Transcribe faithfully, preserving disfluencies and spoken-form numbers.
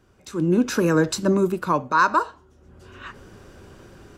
To a new trailer to the movie called Baba.